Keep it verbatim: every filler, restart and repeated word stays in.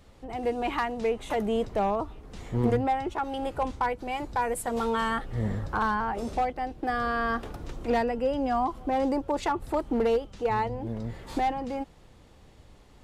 And then may handbrake siya dito. Mm. And then meron siyang mini compartment para sa mga mm. uh, important na ilalagay nyo. Meron din po siyang foot brake, yan. Mm. Meron din